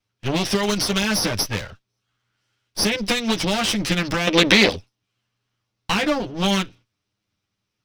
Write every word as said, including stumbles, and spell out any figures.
and we'll throw in some assets there. Same thing with Washington and Bradley Beal. I don't want